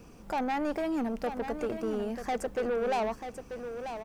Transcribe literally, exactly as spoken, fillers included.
ก่อนหน้านี้ก็ยังเห็นทำตัวปกติดีใครจะไปรู้ล่ะว่าใครจะไปรู้ล่ะ